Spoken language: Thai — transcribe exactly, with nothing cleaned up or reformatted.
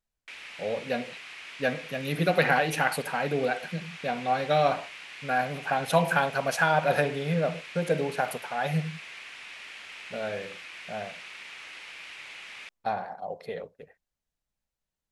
โอ้อย่างอย่างอย่างนี้พี่ต้องไปหาอีกฉากสุดท้ายดูแหละอย่างน้อยก็นางทางช่องทางธรรมชาติอะไรอย่างนี้แบบเพื่อจะดูฉากสุดท้ายเลยอ่าอ่าโอเคโอเค